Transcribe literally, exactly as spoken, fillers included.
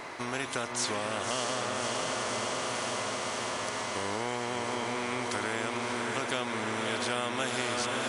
Amrita Swaha Om Triambakam Yajamahe